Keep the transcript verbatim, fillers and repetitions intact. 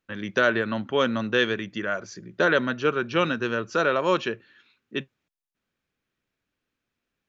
l'Italia non può e non deve ritirarsi. L'Italia a maggior ragione deve alzare la voce e